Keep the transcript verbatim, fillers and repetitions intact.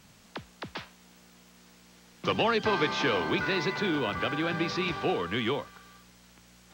The Maury Povich Show, weekdays at two on W N B C four New York.